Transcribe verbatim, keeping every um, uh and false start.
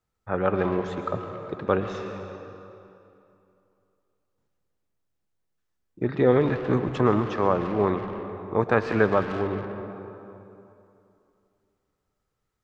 hablar de música. ¿Qué te parece? Y últimamente estuve escuchando mucho Bad Bunny. Me gusta decirle Bad Bunny.